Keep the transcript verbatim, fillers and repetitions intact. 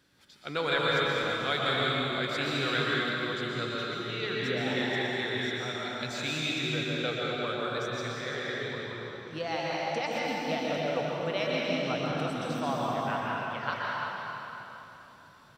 I know what everything is. I've seen you around your two buildings for years and years and years. I've seen you do the, the work, listen to your work. Yeah, definitely. Yeah, look, with anything like it doesn't just fall on your back.